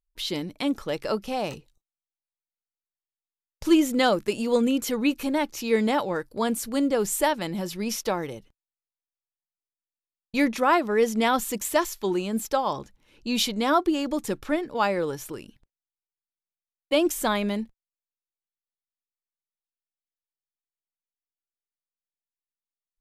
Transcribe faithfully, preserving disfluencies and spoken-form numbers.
and click OK. Please note that you will need to reconnect to your network once Windows seven has restarted. Your driver is now successfully installed. You should now be able to print wirelessly. Thanks, Simon.